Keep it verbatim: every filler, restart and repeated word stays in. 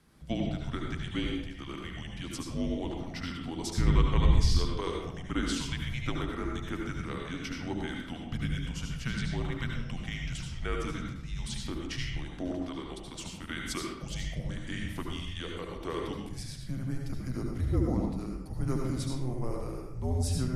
Volti durante gli eventi, dall'arrivo in piazza Duomo al concerto, alla scala, alla messa, al parco di presso, definita una grande cattedrale a cielo aperto, Benedetto sedicesimo ha ripetuto che in Gesù di Nazaret Dio si fa vicino e porta la nostra sofferenza, così come e in famiglia ha notato che si sperimenta per la prima volta come la persona umana non sia